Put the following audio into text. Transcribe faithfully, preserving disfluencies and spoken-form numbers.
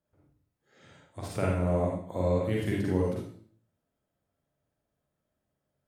Aztán a, a Infinity War